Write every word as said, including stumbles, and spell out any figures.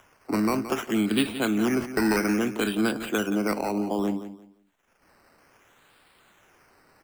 Моннан тыш инглиз һәм немец телләреннән тәрҗемә эшләренә дә алынгалыйм.